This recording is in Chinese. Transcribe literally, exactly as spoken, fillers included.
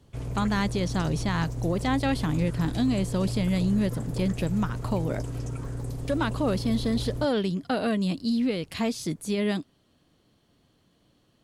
帮大家介绍一下国家交响乐团 N S O 现任音乐总监准马寇尔。准马寇尔先生是二零二二年一月开始接任